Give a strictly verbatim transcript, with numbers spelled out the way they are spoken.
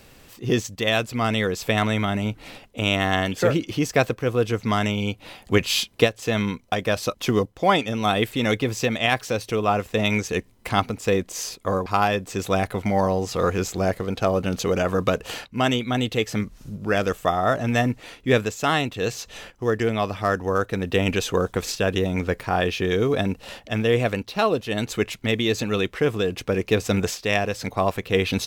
his dad's money or his family money. And sure. so he, he's got the privilege of money, which gets him, I guess, to a point in life. You know, it gives him access to a lot of things. It compensates or hides his lack of morals or his lack of intelligence or whatever. But money money takes him rather far. And then you have the scientists who are doing all the hard work and the dangerous work of studying the kaiju. And, and they have intelligence, which maybe isn't really privilege, but it gives them the status and qualifications